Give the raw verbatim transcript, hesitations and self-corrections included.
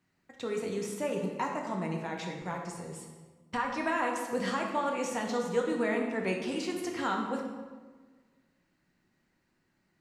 Factories that use safe and ethical manufacturing practices. Pack your bags with high-quality essentials you'll be wearing for vacations to come with